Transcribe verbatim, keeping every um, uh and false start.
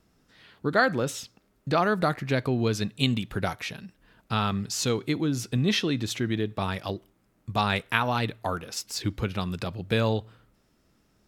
Regardless, Daughter of Doctor Jekyll was an indie production. Um, so it was initially distributed by, by Allied Artists, who put it on the double bill.